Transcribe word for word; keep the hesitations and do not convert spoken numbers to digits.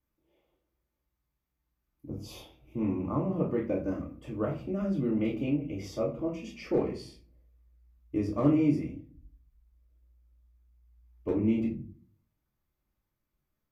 That's, hmm, I don't know how to break that down. To recognize we're making a subconscious choice is uneasy, but we need to